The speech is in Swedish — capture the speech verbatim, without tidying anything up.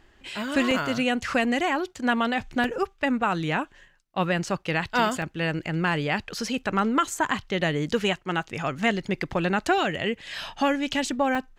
Ah. För lite rent generellt, när man öppnar upp en balja av en sockerärt, till ja. exempel en, en märgärt, och så hittar man massa ärtor där i, då vet man att vi har väldigt mycket pollinatörer. Har vi kanske bara